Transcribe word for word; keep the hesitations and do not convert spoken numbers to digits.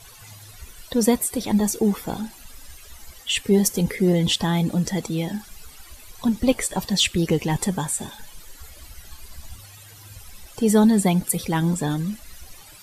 Du setzt dich an das Ufer, spürst den kühlen Stein unter dir und blickst auf das spiegelglatte Wasser. Die Sonne senkt sich langsam